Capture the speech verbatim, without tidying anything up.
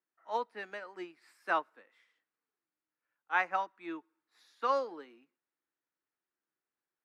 ultimately selfish. I help you solely